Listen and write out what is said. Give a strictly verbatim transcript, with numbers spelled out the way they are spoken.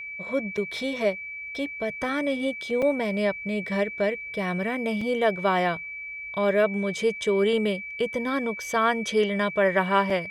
बहुत दुखी है कि पता नहीं क्यों मैंने अपने घर पर कैमरा नहीं लगवाया और अब मुझे चोरी में इतना नुकसान झेलना पड़ रहा है।